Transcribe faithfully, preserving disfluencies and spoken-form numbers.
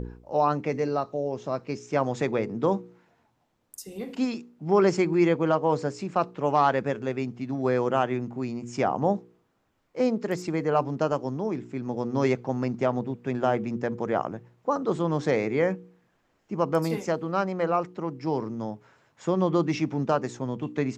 o anche della cosa che stiamo seguendo. Sì. Chi vuole seguire quella cosa si fa trovare per le ventidue, orario in cui iniziamo, entra e si vede la puntata con noi, il film con noi, e commentiamo tutto in live in tempo reale. Quando sono serie, tipo abbiamo sì. iniziato un anime l'altro giorno, sono dodici puntate, sono tutte disponibili